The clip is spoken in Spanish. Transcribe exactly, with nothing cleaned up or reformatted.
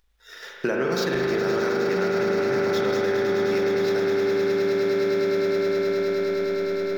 La nueva seleccionadora nacional femenina pasó a ser el Mundial de Slalom.